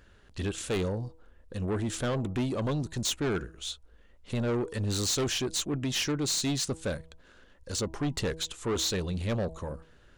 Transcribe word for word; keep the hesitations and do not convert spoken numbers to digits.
Did it fail, and were he found to be among the conspirators, Hanno and his associates would be sure to seize the fact as a pretext for assailing Hamilcar.